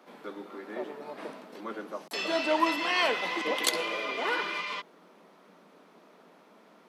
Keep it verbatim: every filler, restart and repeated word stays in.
T'as beaucoup aidé. Et moi j'aime ça. Joe was mad.